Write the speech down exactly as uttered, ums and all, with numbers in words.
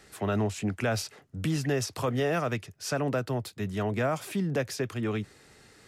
On annonce une classe business première avec salon d'attente dédié en gare, file d'accès prioritaire